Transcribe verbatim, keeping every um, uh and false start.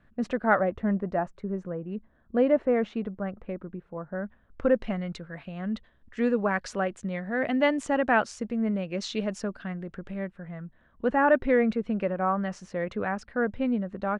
Mister Cartwright turned the desk to his lady, laid a fair sheet of blank paper before her, put a pen into her hand, drew the wax lights near her, and then set about sipping the negus she had so kindly prepared for him, without appearing to think it at all necessary to ask her opinion of the document.